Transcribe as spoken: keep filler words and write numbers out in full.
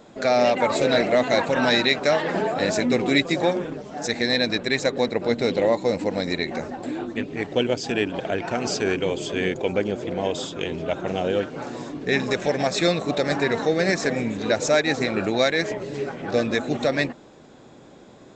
Cada persona que trabaja de forma directa en el sector turístico se generan de tres a cuatro puestos de trabajo en forma indirecta. Bien, ¿cuál va a ser el alcance de los eh, convenios firmados en la jornada de hoy? El de formación justamente de los jóvenes en las áreas y en los lugares donde justamente